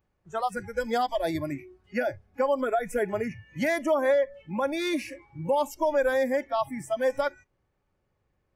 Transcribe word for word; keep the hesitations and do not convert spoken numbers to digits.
चला सकते थे हम। यहाँ पर आइए मनीष, ये come on my right side Manish. ये जो है मनीष मॉस्को में रहे हैं काफी समय तक,